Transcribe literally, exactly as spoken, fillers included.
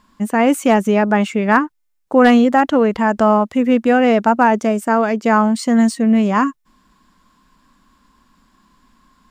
Sai Siazia Banshira, Korean to it had or Pipi Biore, Papa Jay Sao a John Shinasunuya.